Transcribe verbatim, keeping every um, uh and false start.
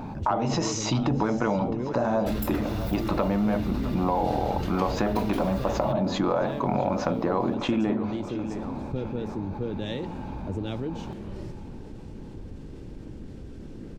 A veces sí te pueden preguntar, y esto también me, lo, lo sé porque también pasaba en ciudades como en Santiago de Chile.